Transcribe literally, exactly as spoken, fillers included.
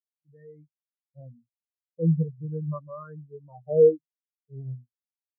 today, um, things that have been in my mind, in my heart, and